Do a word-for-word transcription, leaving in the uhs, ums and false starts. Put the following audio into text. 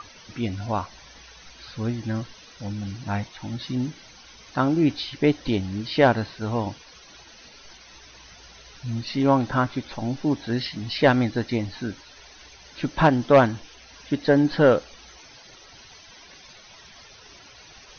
变化。所以呢，我们来重新，当滤旗被点一下的时候，我们希望它去重复执行下面这件事，去判断、去侦测